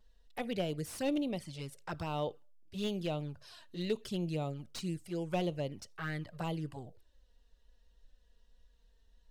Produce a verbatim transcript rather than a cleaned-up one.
every day with so many messages about being young, looking young to feel relevant and valuable.